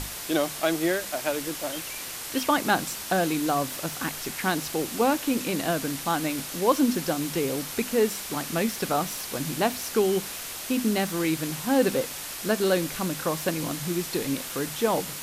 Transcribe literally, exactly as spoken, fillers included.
you know, I'm here, I had a good time. Despite Matt's early love of active transport, working in urban planning wasn't a done deal because, like most of us, when he left school, he'd never even heard of it, let alone come across anyone who was doing it for a job.